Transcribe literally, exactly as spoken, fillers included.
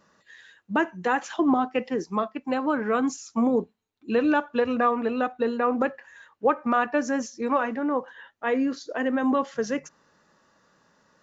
But that's how market is. Market never runs smooth, little up, little down, little up, little down. But what matters is, you know, I don't know, I used, I remember physics